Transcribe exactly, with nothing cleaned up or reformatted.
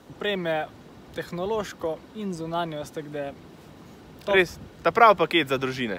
opreme tehnološko in zunanjost, tako da... Res, ta prav paket za družine.